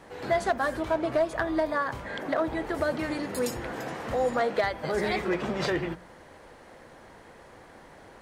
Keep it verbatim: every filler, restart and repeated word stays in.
Nasa Baguio kami guys, ang lala. La on you to Baguio real quick. Oh my god. Oh, really quick, hindi siya real.